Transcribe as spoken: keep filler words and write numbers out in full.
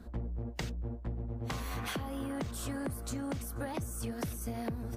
How you choose to express yourself,